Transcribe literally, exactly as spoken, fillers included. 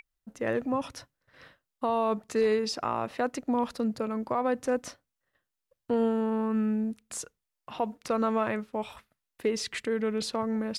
T L gemacht, habe das auch fertig gemacht und da dann gearbeitet und habe dann aber einfach festgestellt oder sagen müssen,